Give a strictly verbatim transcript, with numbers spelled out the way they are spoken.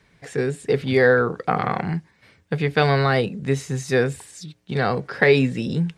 if you're um if you're feeling like this is just, you know, crazy